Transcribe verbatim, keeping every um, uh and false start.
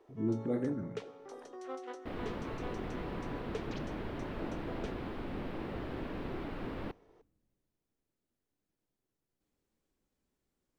Não pra ver não.